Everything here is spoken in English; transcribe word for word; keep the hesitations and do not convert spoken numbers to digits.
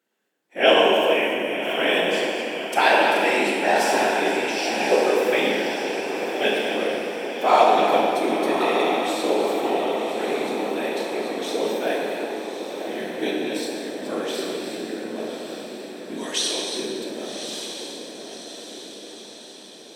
Hello, family and friends. The title of today's message is Shield of Faith. Let's pray. Father, we come to you today so full of praise and thanksgiving. We're so thankful for your goodness and your mercy and your love. You are so good to us.